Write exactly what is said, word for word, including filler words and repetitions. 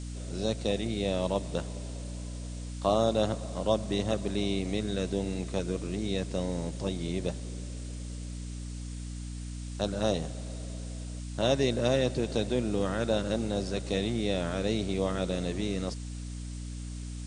زكريا ربه قال رب هب لي من لدنك ذرية طيبة. الآية. هذه الآية تدل على أن زكريا عليه وعلى نبينا